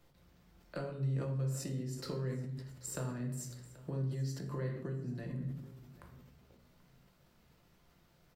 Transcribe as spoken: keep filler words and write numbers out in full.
Only overseas touring sites will use the Great Britain name.